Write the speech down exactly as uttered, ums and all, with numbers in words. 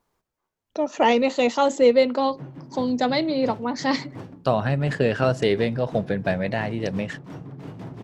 ก็ใครไม่เคยเข้าเซเว่นก็คงจะไม่มีหรอกมั้งค่ะต่อให้ไม่เคยเข้าเซเว่นก็คงเป็นไปไม่ได้ที่จะไม่